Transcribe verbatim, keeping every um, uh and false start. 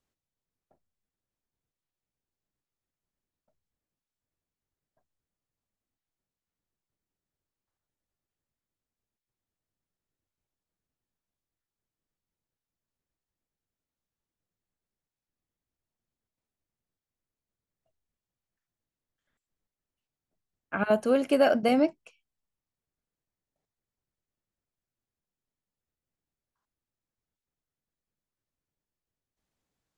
على طول كده قدامك؟